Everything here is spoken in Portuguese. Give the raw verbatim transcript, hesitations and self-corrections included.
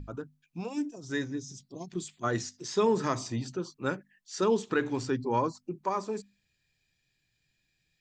Muitas vezes esses próprios pais são os racistas, né? São os preconceituosos e passam